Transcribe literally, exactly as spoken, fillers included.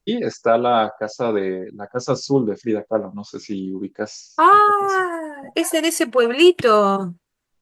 y está la casa de la casa azul de Frida Kahlo. No sé si ubicas esa casa. Ah, es en ese pueblito.